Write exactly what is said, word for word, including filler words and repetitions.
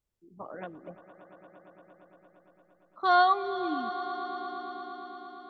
Họ làm không.